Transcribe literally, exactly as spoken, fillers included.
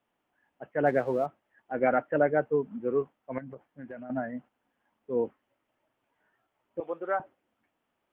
अच्छा लगा होगा। अगर अच्छा लगा तो ज़रूर कमेंट बॉक्स में জানাना है। तो তো বন্ধুরা